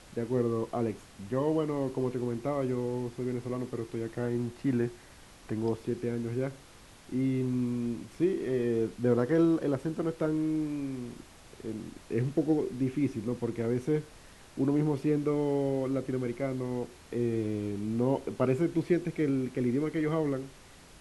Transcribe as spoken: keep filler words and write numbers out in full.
De acuerdo, Alex. Yo, bueno, como te comentaba, yo soy venezolano, pero estoy acá en Chile. Tengo siete años ya. Y mm, sí, eh, de verdad que el, el acento no es tan... el- es un poco difícil, ¿no? Porque a veces uno mismo siendo latinoamericano, eh, no, parece que tú sientes que el, que el idioma que ellos hablan